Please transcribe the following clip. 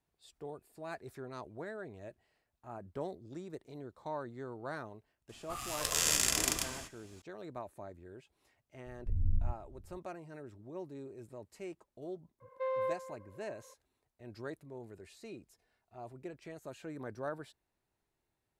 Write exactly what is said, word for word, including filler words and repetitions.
Store it flat if you're not wearing it. Uh, don't leave it in your car year-round. The shelf life of manufacturers is generally about five years. And uh, what some bounty hunters will do is they'll take old vests like this and drape them over their seats. Uh, if we get a chance, I'll show you my driver's